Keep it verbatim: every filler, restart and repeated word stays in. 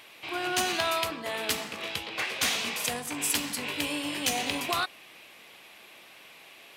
We're alone now. It doesn't seem to be anyone.